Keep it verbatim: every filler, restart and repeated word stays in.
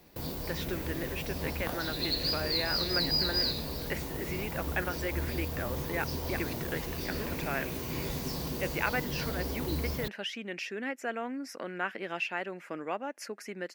Das stimmt, den Lippenstift erkennt man auf jeden Fall, ja. Und man man es sie sieht auch einfach sehr gepflegt aus. Ja, ja, Gebe ich dir recht. Ja, mhm. total. Ja, sie arbeitet schon als Jugendliche in verschiedenen Schönheitssalons und nach ihrer Scheidung von Robert zog sie mit